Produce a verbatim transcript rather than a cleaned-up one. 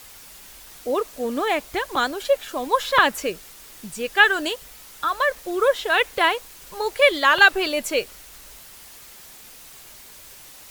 ওর কোনো একটা মানসিক সমস্যা আছে, যে কারণে আমার পুরো শার্টটায় মুখে লালা ফেলেছে।